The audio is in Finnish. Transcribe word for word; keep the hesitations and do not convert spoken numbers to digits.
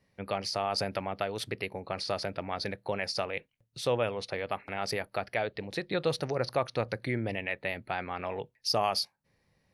kanssa asentamaan tai U S B-tikun kanssa asentamaan sinne konesaliin sovellusta, jota ne asiakkaat käytti. Mutta sitten jo tuosta vuodesta kaksituhattakymmenen eteenpäin mä oon ollut SaaS